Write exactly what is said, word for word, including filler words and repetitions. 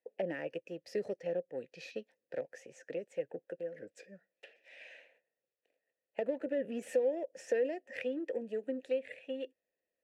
eine eigene psychotherapeutische Praxis. Grüezi, Herr Guggenbühl. Grüezi. Herr Guggenbühl, wieso sollen Kinder und Jugendliche